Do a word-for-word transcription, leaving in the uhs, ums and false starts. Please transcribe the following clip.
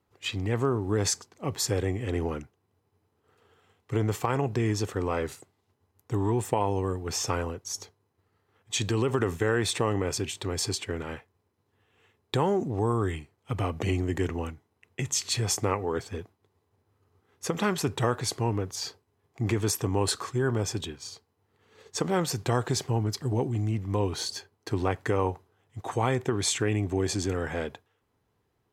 She never risked upsetting anyone. But in the final days of her life, the rule follower was silenced. And she delivered a very strong message to my sister and I. Don't worry about being the good one. It's just not worth it. Sometimes the darkest moments can give us the most clear messages. Sometimes the darkest moments are what we need most to let go and quiet the restraining voices in our head.